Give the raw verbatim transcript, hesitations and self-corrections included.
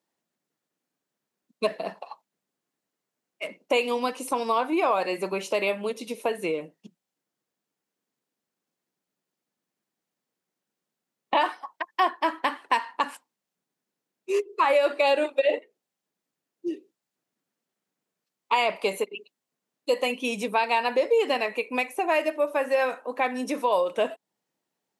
Tem uma que são nove horas, eu gostaria muito de fazer. Aí eu quero ver. Ah, é, porque você tem, você tem que ir devagar na bebida, né? Porque como é que você vai depois fazer o caminho de volta?